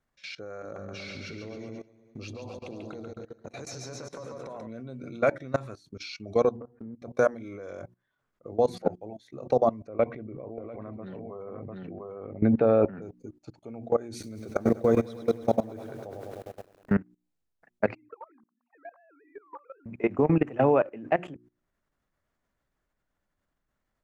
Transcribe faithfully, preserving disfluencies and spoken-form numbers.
مش مش اللي هو إيه، مش ضغط وكده، هتحس ساعتها بفرق الطعم، لأن الأكل نَفَس مش مجرد بس إن أنت بتعمل آه، وصفة وخلاص، لأ طبعًا أنت الأكل بيبقى روح ونَفَس و وإن أنت ت ت تتقنه كويس، إن أنت تعمله كويس وكده طبعًا بيفرق طبعًا. إمم. أكيد. جملة اللي هو الأكل